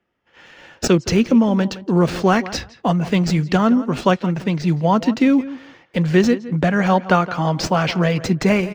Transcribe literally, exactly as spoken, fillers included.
So take a moment, reflect on the things you've done, reflect on the things you want to do, and visit betterhelp dot com slash Ray today